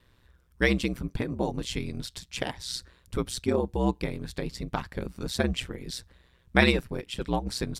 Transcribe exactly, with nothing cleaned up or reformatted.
ranging from pinball machines to chess to obscure board games dating back over the centuries, many of which had long since